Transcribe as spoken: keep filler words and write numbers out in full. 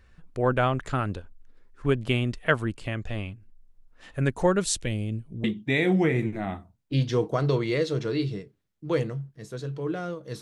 bore down Conde, who had gained every campaign. And the court of Spain... De buena. Y yo cuando vi eso, yo dije, bueno, esto es el poblado, esto